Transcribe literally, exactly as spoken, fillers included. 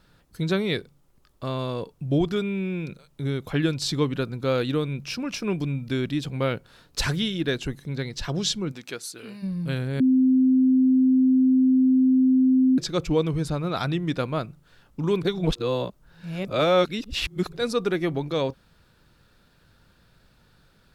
굉장히 어, 모든 그 관련 직업이라든가 이런 춤을 추는 분들이 정말 자기 일에 굉장히 자부심을 느꼈을. 음. 네. 제가 좋아하는 회사는 아닙니다만 물론 태국 어, 아, 이 댄서들에게 뭔가